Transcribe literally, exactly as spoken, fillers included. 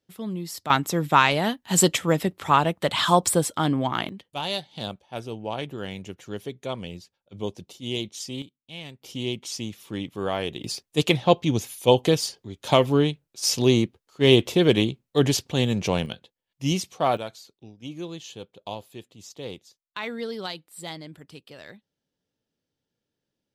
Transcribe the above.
New sponsor Viia has a terrific product that helps us unwind. Viia Hemp has a wide range of terrific gummies of both the T H C and T H C-free varieties. They can help you with focus, recovery, sleep, creativity, or just plain enjoyment. These products legally ship to all fifty states. I really liked Zen in particular.